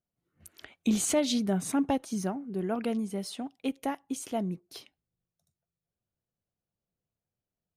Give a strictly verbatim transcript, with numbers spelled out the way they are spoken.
Il s'agit d'un sympathisant de l'organisation État islamique.